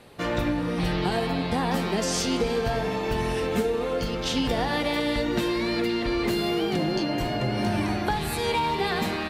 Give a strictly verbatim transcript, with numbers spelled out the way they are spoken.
あんたなしでは酔いきられん忘れない